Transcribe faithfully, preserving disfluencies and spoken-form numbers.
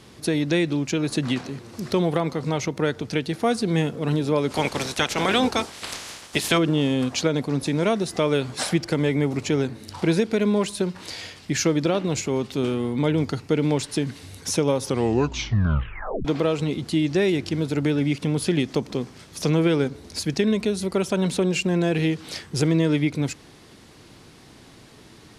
Цієї ідеї долучилися діти. Тому в рамках нашого проєкту в третій фазі ми організували конкурс «Дитяча малюнка». І сьогодні члени Координаційної ради стали свідками, як ми вручили призи переможцям. І що відрадно, що от в малюнках переможці села Староолексина відображені і ті ідеї, які ми зробили в їхньому селі. Тобто встановили світильники з використанням сонячної енергії, замінили вікна в